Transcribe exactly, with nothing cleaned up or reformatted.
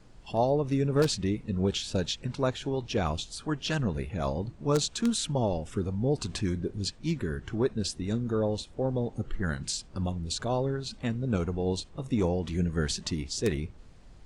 hall of the university in which such intellectual jousts were generally held was too small for the multitude that was eager to witness the young girl's formal appearance among the scholars and the notables of the old university city.